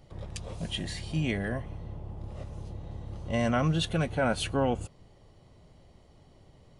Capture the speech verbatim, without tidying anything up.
which is here. And I'm just going to kind of scroll through.